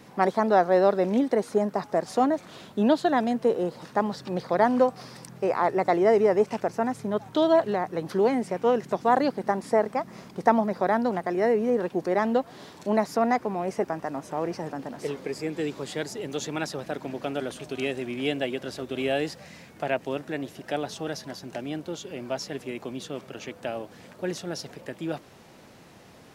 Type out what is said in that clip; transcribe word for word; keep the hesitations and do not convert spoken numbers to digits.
manejando alrededor de mil trescientas personas, y no solamente eh, estamos mejorando eh, la calidad de vida de estas personas, sino toda la, la influencia, todos estos barrios que están cerca, que estamos mejorando una calidad de vida y recuperando una zona como es el Pantanoso, a orillas del Pantanoso. El presidente dijo ayer, en dos semanas se va a estar convocando a las autoridades de vivienda y otras autoridades para poder planificar las obras en asentamientos en base al fideicomiso proyectado. ¿Cuáles son las expectativas